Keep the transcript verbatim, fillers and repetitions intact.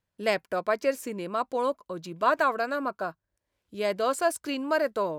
लॅपटॉपाचेर cinema पळोवंक अजिबात आवडना म्हाका. येदोसो स्क्रीन मरे तो.